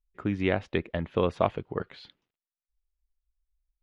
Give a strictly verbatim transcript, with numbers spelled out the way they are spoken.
ecclesiastic and philosophic works.